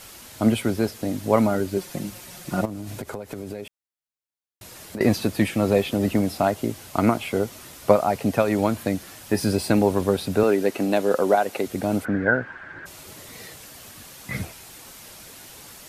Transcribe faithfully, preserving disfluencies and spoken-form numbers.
I'm just resisting. What am I resisting? I don't know. The collectivization, the institutionalization of the human psyche. I'm not sure. But I can tell you one thing. This is a symbol of reversibility that can never eradicate the gun from the earth.